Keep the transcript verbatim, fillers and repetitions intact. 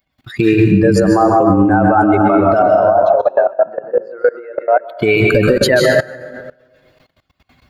خې د زما په ګناه باندې پرده راواچوله، د ده زړه ډېر غټ دی، که د چا